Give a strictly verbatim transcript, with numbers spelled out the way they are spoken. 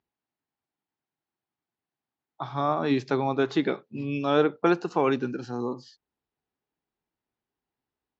Ajá, y está con otra chica. Mm, a ver, ¿cuál es tu favorito entre esas dos?